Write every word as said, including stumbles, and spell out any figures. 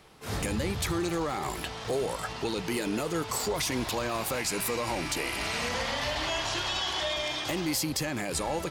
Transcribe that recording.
Can they turn it around, or will it be another crushing playoff exit for the home team? N B C ten has all the